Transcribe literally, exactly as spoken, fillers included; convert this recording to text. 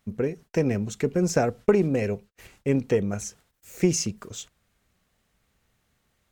Siempre tenemos que pensar primero en temas físicos.